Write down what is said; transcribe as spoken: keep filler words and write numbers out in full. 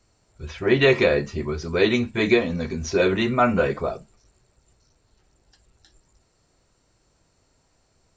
For three decades he was a leading figure in the conservative Monday Club.